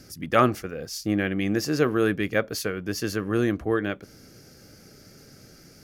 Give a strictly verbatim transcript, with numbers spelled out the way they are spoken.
to be done for this. You know what I mean? This is a really big episode. This is a really important episode.